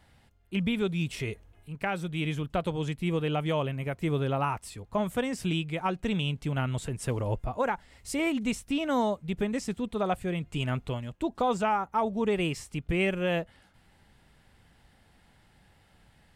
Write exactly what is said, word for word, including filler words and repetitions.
Il Bivio dice: in caso di risultato positivo della Viola e negativo della Lazio, Conference League, altrimenti un anno senza Europa. Ora, se il destino dipendesse tutto dalla Fiorentina, Antonio, tu cosa augureresti per